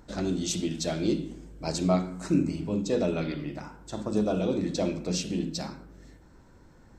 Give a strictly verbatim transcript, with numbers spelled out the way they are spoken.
가는 이십일 장이 마지막 큰 네 번째 단락입니다. 첫 번째 단락은 일 장부터 십일 장.